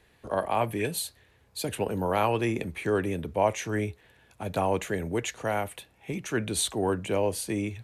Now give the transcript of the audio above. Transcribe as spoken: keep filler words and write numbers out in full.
are obvious: sexual immorality, impurity and debauchery, idolatry and witchcraft, hatred, discord, jealousy,